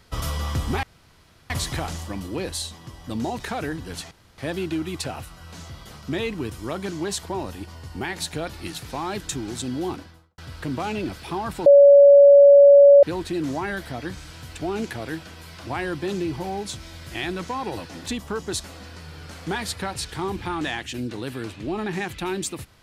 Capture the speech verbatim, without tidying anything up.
Max Cut from Wiss, the malt cutter that's heavy-duty tough. Made with rugged Wiss quality, Max Cut is five tools in one, combining a powerful built-in wire cutter, twine cutter, wire bending holes, and a bottle opener. Multi-purpose Max Cut's compound action delivers one and a half times the